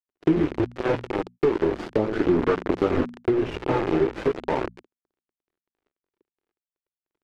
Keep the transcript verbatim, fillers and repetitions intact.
He is the National Service Society representative for Chicago football.